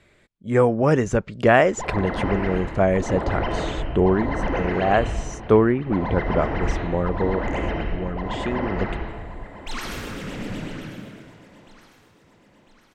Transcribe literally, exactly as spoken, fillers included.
Yo, what is up, you guys? Coming at you with another Fireside Talk stories. The last story we were talking about Miss Marvel and War Machine looking